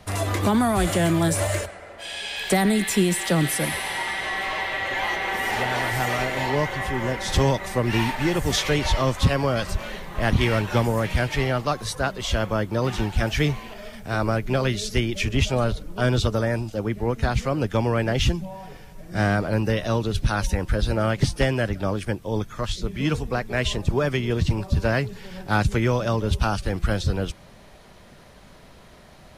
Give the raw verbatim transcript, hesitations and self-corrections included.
Pomeroy journalist Danny Tierce Johnson. Yeah, hello and welcome to Let's Talk from the beautiful streets of Tamworth out here on Gomeroi country. And I'd like to start the show by acknowledging country. Um, I acknowledge the traditional owners of the land that we broadcast from, the Gomeroi Nation, um, and their elders past and present. And I extend that acknowledgement all across the beautiful Black Nation to whoever you're listening today, uh, for your elders past and present as well.